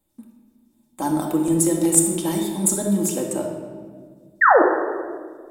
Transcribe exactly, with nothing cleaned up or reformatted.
Dann abonnieren Sie am besten gleich unseren Newsletter.